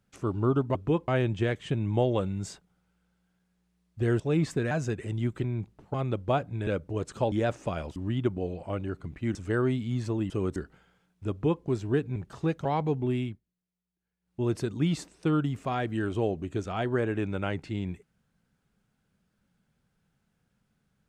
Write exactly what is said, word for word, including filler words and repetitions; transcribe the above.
for Murder by Book by Injection Mullins. There's a place that has it, and you can put on the button at what's called the F files, readable on your computer. It's very easily. So it's, the book was written, click probably, well, it's at least thirty-five years old because I read it in the nineteen